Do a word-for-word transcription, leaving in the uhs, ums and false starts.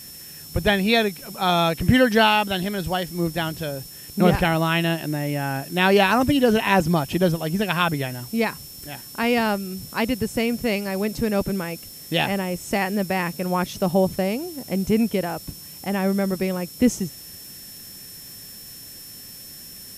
But then he had a uh, computer job. Then him and his wife moved down to North yeah. Carolina, and they uh, now, yeah, I don't think he does it as much. He does it like he's like a hobby guy now. Yeah, yeah. I um I did the same thing. I went to an open mic. Yeah. And I sat in the back and watched the whole thing and didn't get up. And I remember being like, "This is."